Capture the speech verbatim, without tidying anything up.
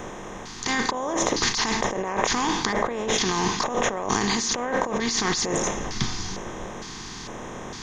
Their goal is to protect the natural, recreational, cultural, and historical resources.